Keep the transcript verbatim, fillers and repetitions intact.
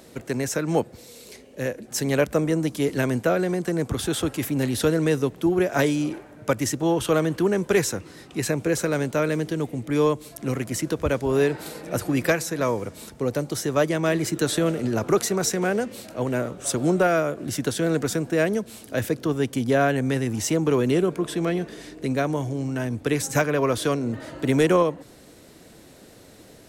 pertenece al M O B. Eh, señalar también de que lamentablemente en el proceso que finalizó en el mes de octubre hay participó solamente una empresa y esa empresa lamentablemente no cumplió los requisitos para poder adjudicarse la obra. Por lo tanto, se va a llamar a licitación en la próxima semana, a una segunda licitación en el presente año, a efectos de que ya en el mes de diciembre o enero del próximo año tengamos una empresa, se haga la evaluación primero